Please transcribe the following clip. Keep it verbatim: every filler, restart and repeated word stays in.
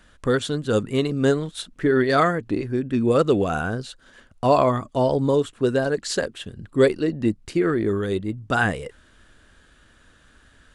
Persons of any mental superiority who do otherwise are, almost without exception, greatly deteriorated by it.